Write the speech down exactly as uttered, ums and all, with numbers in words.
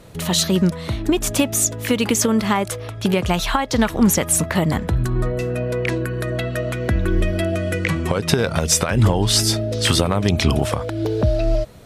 verschrieben mit Tipps für die Gesundheit, die wir gleich heute noch umsetzen können. Heute als dein Host Susanna Winkelhofer.